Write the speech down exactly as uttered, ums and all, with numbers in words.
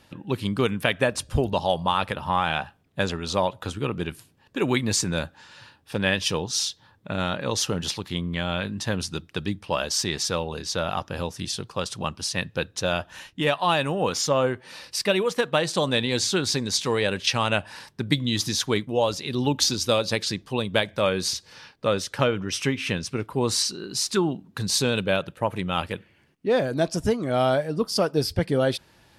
looking good. In fact, that's pulled the whole market higher as a result because we've got a bit of bit of weakness in the financials. Uh, elsewhere, I'm just looking uh, in terms of the, the big players. C S L is uh, up a healthy sort of close to one percent. But, uh, yeah, iron ore. So, Scuddy, what's that based on then? You've sort of seen the story out of China. The big news this week was it looks as though it's actually pulling back those those COVID restrictions. But, of course, still concerned about the property market. Yeah, and that's the thing. Uh, it looks like there's speculation